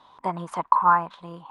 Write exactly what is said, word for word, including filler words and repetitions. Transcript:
Then he said quietly,